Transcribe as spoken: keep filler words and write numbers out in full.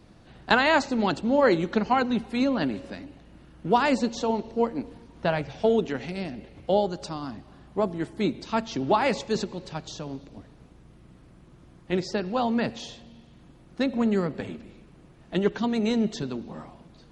And I asked him once, Maury, you can hardly feel anything. Why is it so important that I hold your hand all the time, rub your feet, touch you? Why is physical touch so important? And he said, well, Mitch, think when you're a baby and you're coming into the world